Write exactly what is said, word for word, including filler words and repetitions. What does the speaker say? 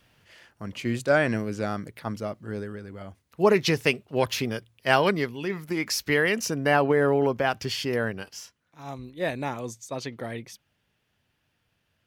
on Tuesday, and it was um, it comes up really, really well. What did you think watching it, Alan? You've lived the experience, and now we're all about to share in it. Um, yeah, no, it was such a great experience.